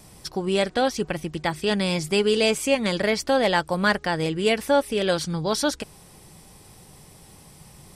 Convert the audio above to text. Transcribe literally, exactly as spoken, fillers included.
Cubiertos y precipitaciones débiles, y en el resto de la comarca del Bierzo cielos nubosos que